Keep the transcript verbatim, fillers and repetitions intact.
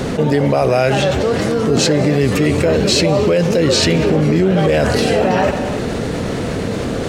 De embalagem, significa cinquenta e cinco mil metros.